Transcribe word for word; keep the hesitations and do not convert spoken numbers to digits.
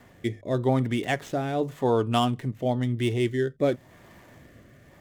are going to be exiled for non-conforming behavior, but